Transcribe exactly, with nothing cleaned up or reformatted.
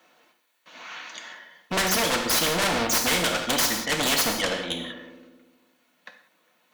Maziɣ d Sima ur mmeslayen ɣef yisental i asen-d-iɣlin.